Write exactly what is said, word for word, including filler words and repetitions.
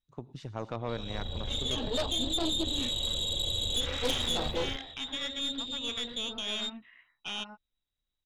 খুব বেশি হালকাভাবে নেওয়ার কোনো সুযোগ নেই।